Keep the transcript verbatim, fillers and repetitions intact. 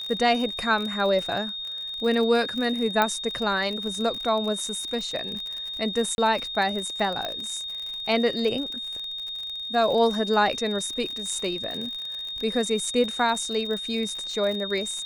The day had come, however, when a workman who thus declined was looked on with suspicion and disliked by his fellows, and at length, though all had liked and respected Stephen, because he steadfastly refused to join the rest,